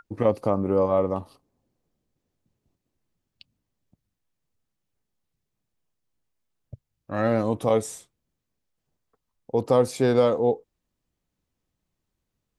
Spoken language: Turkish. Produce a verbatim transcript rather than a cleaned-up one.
Çok rahat kandırıyorlardı. Aynen o tarz o tarz şeyler o